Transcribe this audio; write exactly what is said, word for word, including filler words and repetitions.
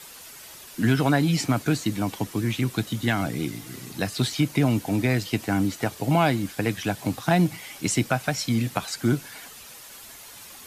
Le journalisme, un peu, c'est de l'anthropologie au quotidien. Et la société hongkongaise, qui était un mystère pour moi, il fallait que je la comprenne. Et c'est pas facile parce que